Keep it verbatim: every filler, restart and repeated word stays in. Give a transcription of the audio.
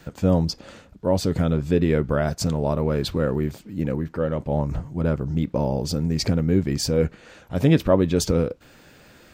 films. We're also kind of video brats in a lot of ways, where we've, you know, we've grown up on whatever, Meatballs and these kind of movies. So I think it's probably just a,